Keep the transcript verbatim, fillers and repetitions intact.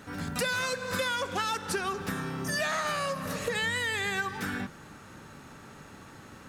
don't know how to love him.